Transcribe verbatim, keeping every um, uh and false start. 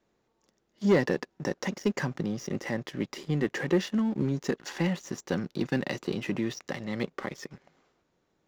He added that taxi companies intend to retain the traditional metered fare system even as they introduce dynamic pricing